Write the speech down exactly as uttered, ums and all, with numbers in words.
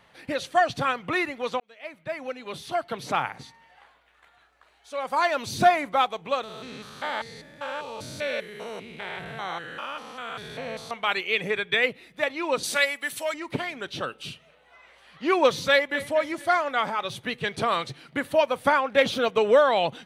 His first time bleeding was on the eighth day when he was circumcised. So if I am saved by the blood of somebody in here today, that you were saved before you came to church. You were saved before you found out how to speak in tongues. Before the foundation of the world,